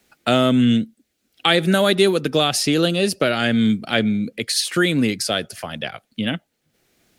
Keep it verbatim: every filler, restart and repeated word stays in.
Um, I have no idea what the glass ceiling is, but I'm I'm extremely excited to find out, you know?